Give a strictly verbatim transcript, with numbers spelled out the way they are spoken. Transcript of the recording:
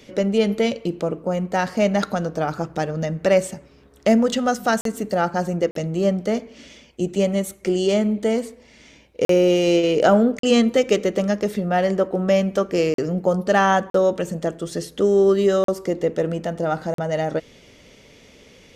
independiente y por cuenta ajena es cuando trabajas para una empresa. Es mucho más fácil si trabajas independiente y tienes clientes, eh, a un cliente que te tenga que firmar el documento, que un contrato, presentar tus estudios, que te permitan trabajar de manera regular.